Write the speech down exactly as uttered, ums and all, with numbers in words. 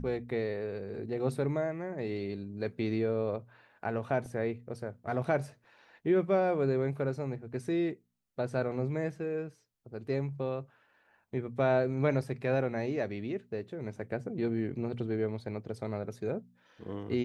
fue que llegó su hermana y le pidió alojarse ahí, o sea, alojarse. Y mi papá, pues, de buen corazón, dijo que sí. Pasaron los meses, pasó el tiempo. Mi papá, bueno, se quedaron ahí a vivir, de hecho, en esa casa. Yo vi- nosotros vivíamos en otra zona de la ciudad. Mm.